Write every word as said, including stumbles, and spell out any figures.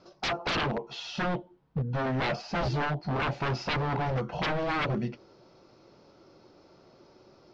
attendre fin de la saison pour enfin savourer une première victoire.